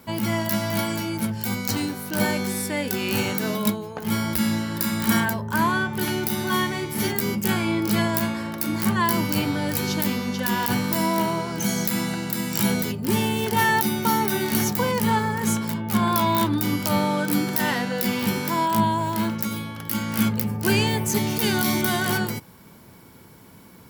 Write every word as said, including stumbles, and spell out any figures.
Two flags say it all. How our blue planet's in danger, and how we must change our course. We need our forests with us on board and paddling hard. If we're to kill